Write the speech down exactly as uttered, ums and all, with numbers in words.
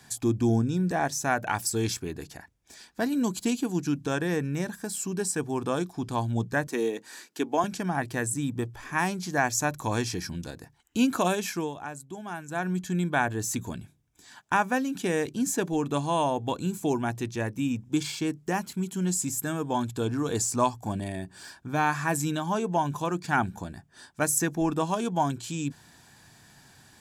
دو و نیم درصد افزایش پیدا کرد. ولی نکته‌ای که وجود داره نرخ سود سپرده‌های کوتاه مدته که بانک مرکزی به پنج درصد کاهششون داده. این کاهش رو از دو منظر میتونیم بررسی کنیم. اول اینکه این سپرده‌ها با این فرمت جدید به شدت میتونه سیستم بانکداری رو اصلاح کنه و هزینه‌های بانک‌ها رو کم کنه و سپرده‌های بانکی